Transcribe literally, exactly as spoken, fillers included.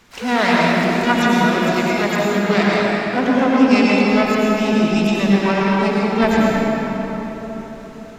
Karen, customers expressed regret not being able to personally meet each and every one of the people present.